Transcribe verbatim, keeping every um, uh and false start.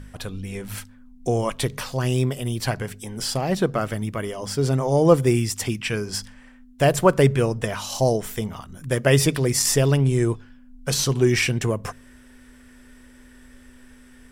to live or to claim any type of insight above anybody else's. And all of these teachers, that's what they build their whole thing on. They're basically selling you a solution to a problem.